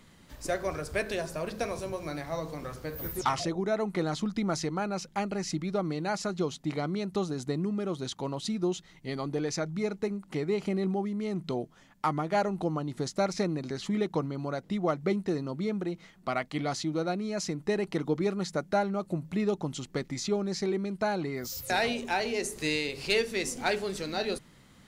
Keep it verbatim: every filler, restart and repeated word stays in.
sea con respeto, y hasta ahorita nos hemos manejado con respeto. Aseguraron que en las últimas semanas han recibido amenazas y hostigamientos desde números desconocidos en donde les advierten que dejen el movimiento. Amagaron con manifestarse en el desfile conmemorativo al veinte de noviembre para que la ciudadanía se entere que el gobierno estatal no ha cumplido con sus peticiones elementales. Hay, hay este, jefes, hay funcionarios